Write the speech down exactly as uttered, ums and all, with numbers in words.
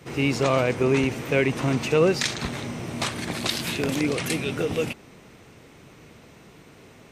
These are, I believe, thirty ton chillers. So let me go take a good look.